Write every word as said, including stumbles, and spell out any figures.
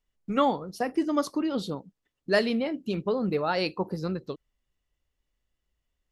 No, ¿sabes qué es lo más curioso? La línea del tiempo donde va Echo, que es donde todo